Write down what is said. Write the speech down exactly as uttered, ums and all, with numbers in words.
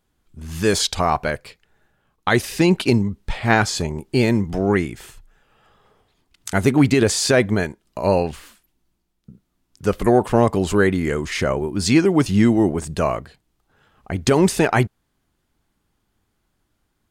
this topic. I think in passing, in brief, I think we did a segment of the Fedora Chronicles radio show. It was either with you or with Doug. I don't think I